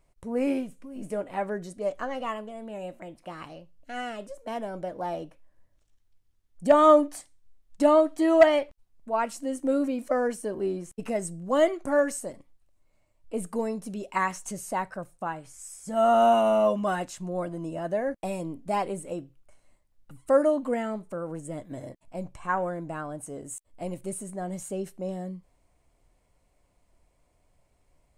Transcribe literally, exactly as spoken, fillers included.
Please, please don't ever just be like, oh my God, I'm going to marry a French guy. Ah, I just met him, but like, don't, don't do it. Watch this movie first at least. Because one person is going to be asked to sacrifice so much more than the other. And that is a fertile ground for resentment and power imbalances. And if this is not a safe man,